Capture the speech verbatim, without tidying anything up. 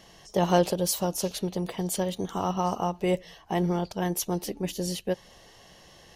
Der Halter des Fahrzeugs mit dem Kennzeichen H H A B hundertdreiundzwanzig möchte sich be